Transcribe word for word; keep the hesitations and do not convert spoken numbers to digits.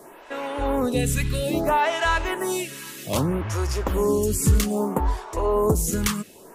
जैसे कोई गाए रागनी हम तुझको सुनो ओ सुनो